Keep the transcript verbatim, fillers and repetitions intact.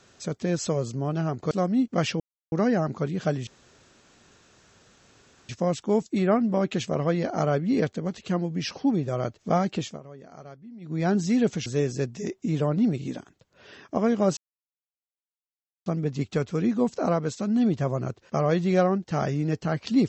توسط سازمان همکاری اسلامی و شورای همکاری خلیج فارس گفت ایران با کشورهای عربی ارتباط کم و بیش خوبی دارد و کشورهای عربی میگویند زیر فشار ضد ایرانی میگیرند. آقای قاسمی به دیکتاتوری گفت عربستان نمیتواند برای دیگران تعیین تکلیف